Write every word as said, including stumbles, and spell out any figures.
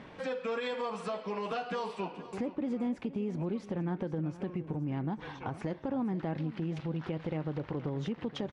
Дори в законодателството. След президентските избори в страната да настъпи промяна, а след парламентарните избори тя трябва да продължи, подчерта